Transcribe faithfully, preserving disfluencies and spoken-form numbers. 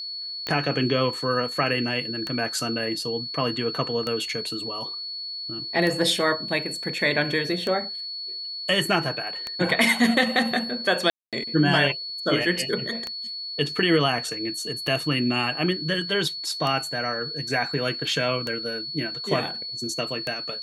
pack up and go for a Friday night and then come back Sunday. So we'll probably do a couple of those trips as well. So. And is the shore like it's portrayed on Jersey Shore? It's not that bad. Okay. That's my, my exposure yeah, to it. it. It's pretty relaxing. It's it's definitely not. I mean, there, there's spots that are exactly like the show. They're the, you know, the club yeah. and stuff like that. But